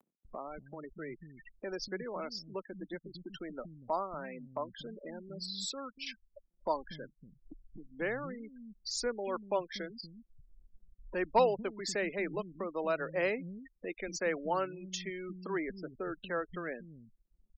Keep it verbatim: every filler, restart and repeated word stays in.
five twenty-three. In this video, I want to look at the difference between the find function and the search function. Very similar functions. They both, if we say, hey, look for the letter A, they can say one, two, three. It's the third character in.